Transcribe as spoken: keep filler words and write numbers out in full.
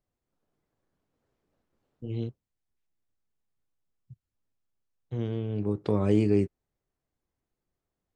हम्म। हम्म, वो तो आ ही गई।